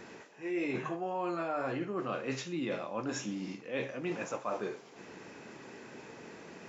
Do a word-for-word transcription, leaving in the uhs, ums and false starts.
hey come on lah you know or not actually ah honestly I I mean as a father